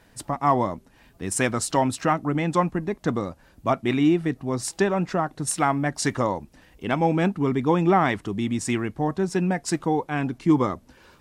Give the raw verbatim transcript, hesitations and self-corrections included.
per hour. They say the storm's track remains unpredictable, but believe it was still on track to slam Mexico. In a moment, we'll be going live to B B C reporters in Mexico and Cuba.